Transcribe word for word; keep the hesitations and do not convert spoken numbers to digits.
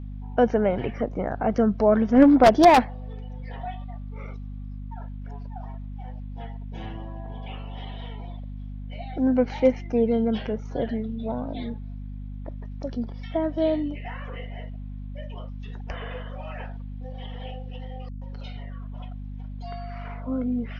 Ultimately, because you know I don't bother them, but yeah. Number fifty to number thirty-one, thirty-seven. forty-five.